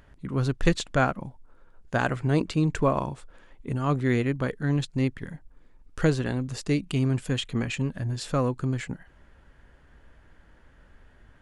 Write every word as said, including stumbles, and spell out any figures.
It was a pitched battle, that of nineteen twelve, inaugurated by Ernest Napier, president of the State Game and Fish Commission, and his fellow commissioner.